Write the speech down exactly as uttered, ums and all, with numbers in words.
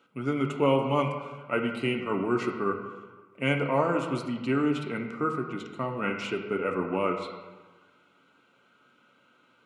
Within the twelve month, I became her worshipper, and ours was the dearest and perfectest comradeship that ever was.